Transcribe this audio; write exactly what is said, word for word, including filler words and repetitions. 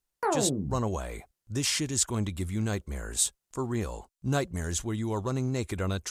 Just run away. This shit is going to give you nightmares. For real. Nightmares where you are running naked on a